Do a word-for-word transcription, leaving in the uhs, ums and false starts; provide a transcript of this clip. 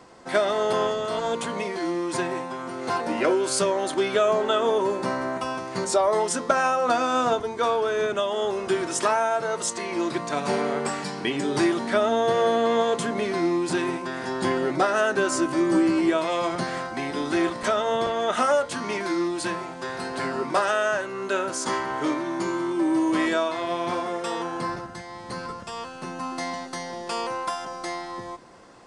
Country music, the old songs we all know, songs about love and going on to the slide of a steel guitar. Need a little country music to remind us of who we are. Need a little country music to remind us of who we are.